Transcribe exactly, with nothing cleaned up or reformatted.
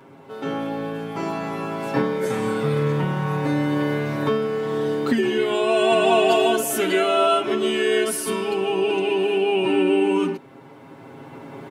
К яслям несут